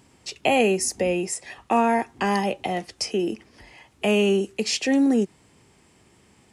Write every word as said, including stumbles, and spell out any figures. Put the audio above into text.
A space R I F T. A extremely